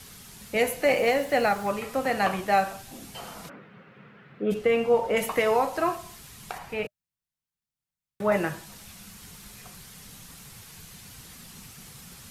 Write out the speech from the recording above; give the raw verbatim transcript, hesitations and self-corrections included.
Este es del arbolito de Navidad. Y tengo este otro que es buena.